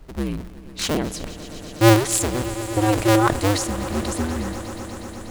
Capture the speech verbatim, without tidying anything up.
She answered, "Listen, that I cannot do so I do desire.